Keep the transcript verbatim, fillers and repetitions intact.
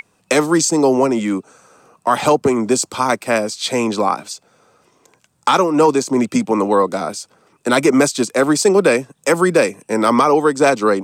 Every single one of you are helping this podcast change lives. I don't know this many people in the world, guys. And I get messages every single day, every day. And I'm not over exaggerating.